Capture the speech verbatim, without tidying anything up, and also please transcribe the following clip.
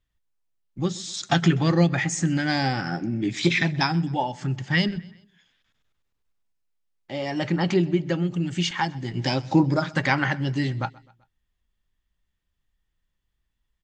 بص، اكل بره بحس ان انا في حد عنده بقف، انت فاهم. آه، لكن اكل البيت ده ممكن مفيش حد، انت هتاكل براحتك يا عم لحد ما تشبع.